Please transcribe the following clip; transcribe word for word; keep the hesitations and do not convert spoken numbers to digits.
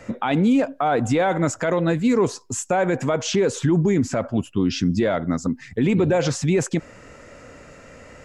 Они а, диагноз коронавирус ставят вообще с любым сопутствующим диагнозом, либо даже с веским